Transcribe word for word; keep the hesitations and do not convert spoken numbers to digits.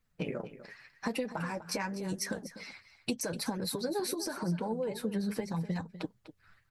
内容，它就会把它加密成一整串的数字，那个数字很多位数，就是非常非常多。